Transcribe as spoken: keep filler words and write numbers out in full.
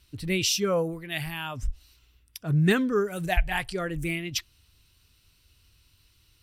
On today's show, we're going to have a member of that Backyard Advantage